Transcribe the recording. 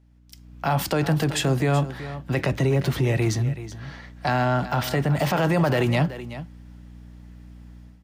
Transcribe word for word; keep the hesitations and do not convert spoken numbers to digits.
Αυτό ήταν το επεισόδιο δεκατρία του Φλιαρίζεν. Αυτά ήταν... Έφαγα δύο μανταρίνια.